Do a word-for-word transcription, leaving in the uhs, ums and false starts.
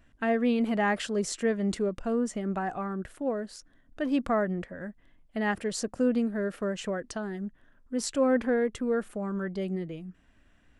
Irene had actually striven to oppose him by armed force, but he pardoned her, and after secluding her for a short time, restored her to her former dignity.